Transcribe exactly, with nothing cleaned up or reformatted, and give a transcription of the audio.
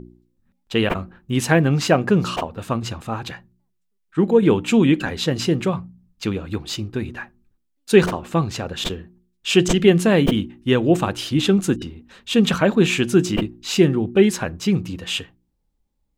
这样你才能向更好的方向发展。如果有助于改善现状，就要用心对待。最好放下的事，是即便在意也无法提升自己，甚至还会使自己陷入悲惨境地的事。